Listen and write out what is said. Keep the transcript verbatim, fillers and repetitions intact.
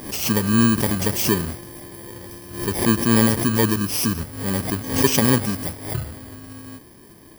sulla militarizzazione, per cui tu non hai più voglia di uscire, non hai più, stessa mia vita.